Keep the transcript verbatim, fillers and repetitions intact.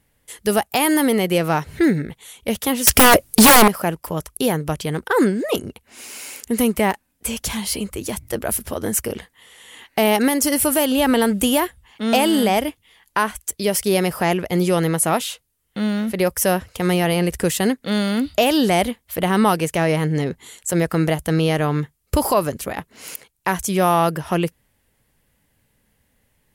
Då var en av mina idéer var, hmm, jag kanske ska göra mig själv kåt enbart genom andning. Då tänkte jag, det är kanske inte jättebra för poddens skull. Eh, men så du får välja mellan det mm. eller att jag ska ge mig själv en yoni-massage. Mm. För det också kan man göra enligt kursen. Mm. Eller, för det här magiska har ju hänt nu, som jag kommer berätta mer om på showen tror jag, att jag har lyckats